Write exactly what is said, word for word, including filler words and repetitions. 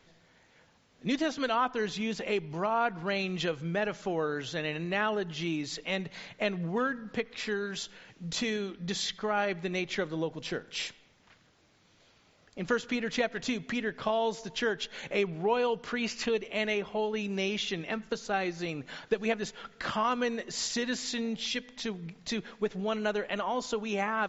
New Testament authors use a broad range of metaphors and analogies and, and word pictures to describe the nature of the local church. In First Peter chapter two, Peter calls the church a royal priesthood and a holy nation, emphasizing that we have this common citizenship to, to with one another, and also we have